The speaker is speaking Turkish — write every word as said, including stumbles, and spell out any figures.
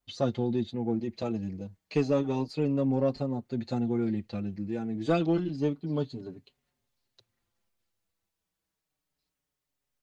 Offside olduğu için o gol de iptal edildi. Keza Galatasaray'ın da Morata'nın attığı bir tane gol öyle iptal edildi. Yani güzel gol, zevkli bir maç izledik.